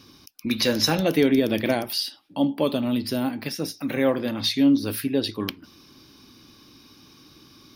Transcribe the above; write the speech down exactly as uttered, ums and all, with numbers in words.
Mitjançant la teoria de grafs, hom pot analitzar aquestes reordenacions de files i columnes.